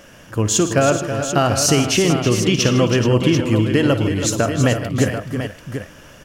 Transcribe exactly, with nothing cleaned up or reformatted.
Col suo car ha seicentodiciannove voti in più del laburista Matt Graff.